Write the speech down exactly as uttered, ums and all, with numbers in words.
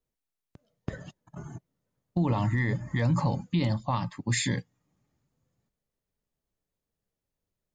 布朗日人口变化图示